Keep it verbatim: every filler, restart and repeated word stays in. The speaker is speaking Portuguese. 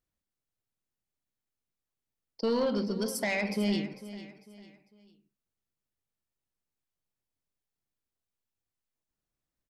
Tudo, tudo certo. E aí?